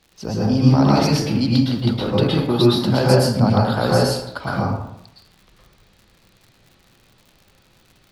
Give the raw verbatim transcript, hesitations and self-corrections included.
Sein ehemaliges Gebiet liegt heute größtenteils im Landkreis K.